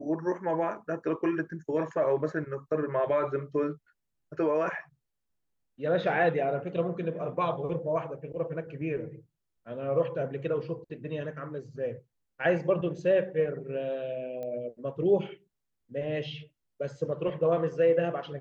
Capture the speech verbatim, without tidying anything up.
ونروح مع بعض، حتى لو كل اتنين في غرفة أو مثلا نختار مع بعض زي ما أنت قلت هتبقى واحد. يا باشا عادي، على فكره ممكن نبقى اربعه في غرفه واحده، في غرف هناك كبيره. انا رحت قبل كده وشفت الدنيا هناك عامله ازاي. عايز برضو نسافر آه، مطروح، ماشي، بس مطروح جواها مش زي دهب عشان